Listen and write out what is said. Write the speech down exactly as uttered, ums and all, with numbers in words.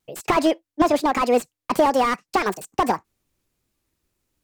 Kaiju, most original kaiju is a T L D R, giant monsters, Godzilla.